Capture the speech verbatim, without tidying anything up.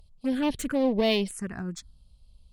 "You'll have to go away," said Ojo.